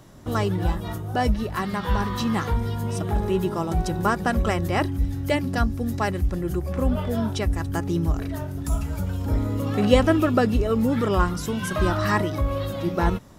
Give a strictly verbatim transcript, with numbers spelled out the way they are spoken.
lainnya bagi anak marginal, seperti di kolong jembatan Klender dan kampung padat penduduk Perumpung, Jakarta Timur. Kegiatan berbagi ilmu berlangsung setiap hari, dibantu